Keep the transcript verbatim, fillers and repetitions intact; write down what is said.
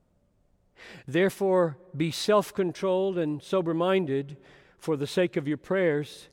Therefore, be self-controlled and sober-minded for the sake of your prayers,